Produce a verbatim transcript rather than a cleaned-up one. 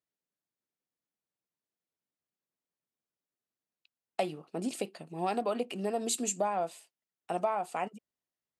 أيوه، ما دي الفكرة، ما هو أنا باقول لِك إن أنا مش مش باعرف، أنا باعرف عندي